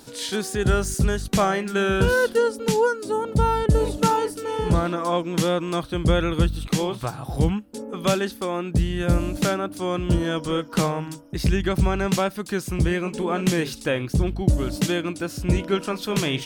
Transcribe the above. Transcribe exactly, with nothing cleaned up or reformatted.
Ist dir das nicht peinlich? Das ist ein Hurensohn, weil ich weiß nicht. Meine Augen werden nach dem Battle richtig groß. Warum? Weil ich von dir ein Fanart von mir bekomme. Ich lieg auf meinem Beifekissen, während du an mich denkst und googelst, währenddessen Eagle Transformation.